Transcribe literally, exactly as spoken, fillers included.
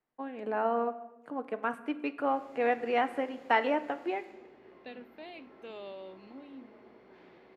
Un helado como que más típico que vendría a ser Italia también. Perfecto, muy